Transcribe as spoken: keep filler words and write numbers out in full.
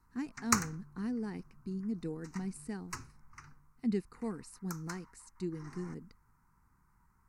I own I like being adored myself, and of course one likes doing good.